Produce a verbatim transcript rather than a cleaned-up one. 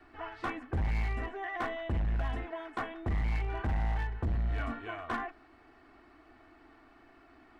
She's blazing, everybody wants her name. Yeah, yeah.